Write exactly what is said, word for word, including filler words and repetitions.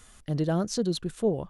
And it answered as before,